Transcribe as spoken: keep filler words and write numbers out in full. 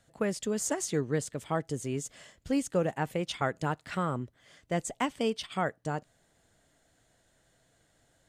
quiz to assess your risk of heart disease, please go to f h heart dot com. That's f h heart dot com.